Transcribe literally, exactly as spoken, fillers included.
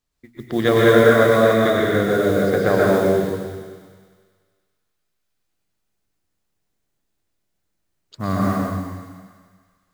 पूजा वगैरह करवानी है आपके घर पे, सजा हुआ हो। हाँ।